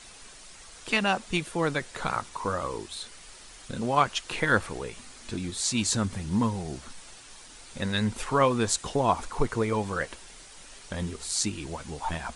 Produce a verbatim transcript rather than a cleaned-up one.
Get up before the cock crows, then watch carefully till you see something move, and then throw this cloth quickly over it, and you'll see what will happen.